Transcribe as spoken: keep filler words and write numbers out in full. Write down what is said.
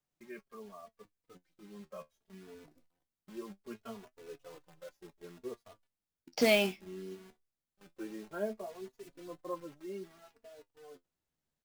liguei para lá para perguntar se e ele depois estava a fazer aquela conversa de vendedor, sabe? Sim. E depois disse, ah, pá, vamos ter aqui uma provazinha,